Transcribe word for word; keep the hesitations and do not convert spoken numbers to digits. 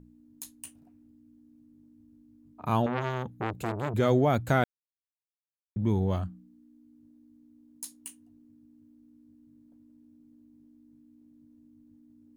Àwọn òkè gíga wà káàkiri àdúgbò wa.